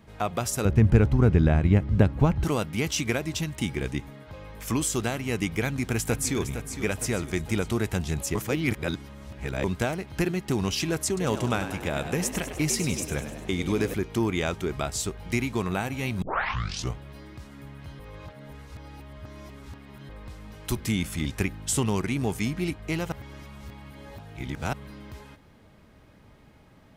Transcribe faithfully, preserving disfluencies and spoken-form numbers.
Abbassa la temperatura dell'aria da quattro a dieci gradi centigradi. Flusso d'aria di grandi prestazioni, grazie al ventilatore tangenziale. E la frontale permette un'oscillazione automatica a destra e sinistra e i due deflettori alto e basso dirigono l'aria in modo. Tutti i filtri sono rimovibili e lavabili.